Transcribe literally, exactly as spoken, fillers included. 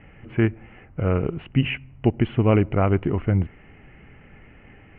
spíš popisovali právě ty ofenzivy.